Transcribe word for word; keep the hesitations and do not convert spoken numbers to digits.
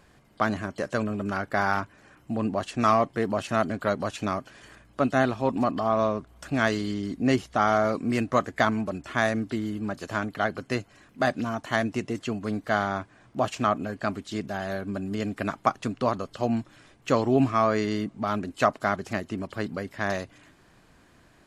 បញ្ហាតាក់ទងនឹងដំណើរការមុនបោះឆ្នោតពេលបោះឆ្នោតនិងក្រោយបោះឆ្នោតប៉ុន្តែរហូតមកដល់ថ្ងៃនេះតើមានប្រតិកម្មបន្ថែមពីមជ្ឈដ្ឋានក្រៅប្រទេសបែបណាថែមទៀតទេជុំវិញការបោះឆ្នោតនៅកម្ពុជាដែលមិនមានគណៈបកជំទាស់ដ៏ធំចូលរួមហើយបានបញ្ចប់ការពីថ្ងៃទីម្ភៃបីខែ